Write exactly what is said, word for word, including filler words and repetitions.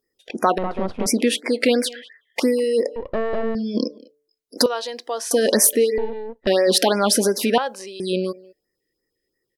está dentro dos nossos princípios que queremos que um, toda a gente possa aceder a estar nas nossas atividades e no